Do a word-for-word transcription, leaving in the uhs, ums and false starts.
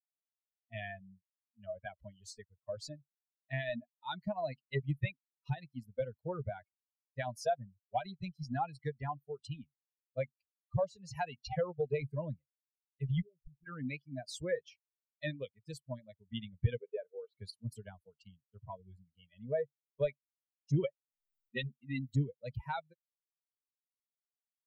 And, you know, at that point, you stick with Carson. And I'm kind of like, if you think Heineke's the better quarterback down seven, why do you think he's not as good down fourteen? Like, Carson has had a terrible day throwing it. If you are considering making that switch, and look, at this point, like, we're beating a bit of a dead horse because once they're down fourteen, they're probably losing the game anyway. But, like, do it. Then, then do it. Like, have the